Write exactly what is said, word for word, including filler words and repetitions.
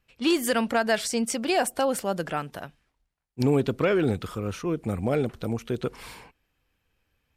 Лидером продаж в сентябре осталась «Лада Гранта». Ну, это правильно, это хорошо, это нормально, потому что это